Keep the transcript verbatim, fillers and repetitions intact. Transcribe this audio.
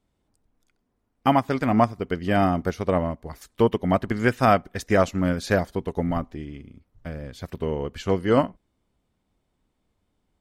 Άμα θέλετε να μάθετε, παιδιά, περισσότερα από αυτό το κομμάτι, επειδή δεν θα εστιάσουμε σε αυτό το κομμάτι, σε αυτό το επεισόδιο,